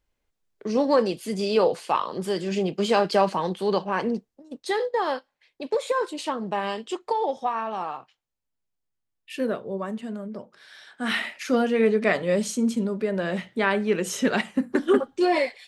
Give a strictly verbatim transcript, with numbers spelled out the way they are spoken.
如果你自己有房子，就是你不需要交房租的话，你你真的你不需要去上班，就够花了。是的，我完全能懂。唉，说到这个就感觉心情都变得压抑了起来。对，